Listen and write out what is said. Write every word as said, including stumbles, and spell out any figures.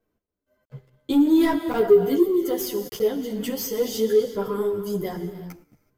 Il n'y a pas de délimitation claire du diocèse géré par un vidame.